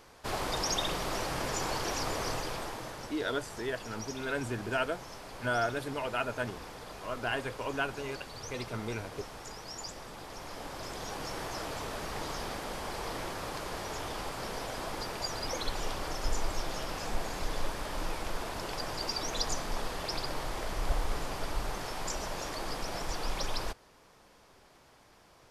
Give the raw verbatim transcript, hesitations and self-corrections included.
دقيقه بس، ايه احنا المفروض ان انا انزل البتاع ده، احنا لازم نقعد قعده ثانيه. الواد ده عايزك تقعد قعده ثانيه كده يكملها كده.